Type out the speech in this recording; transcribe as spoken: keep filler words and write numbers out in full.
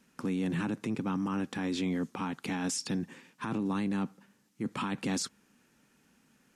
and how to think about monetizing your podcast and how to line up your podcast.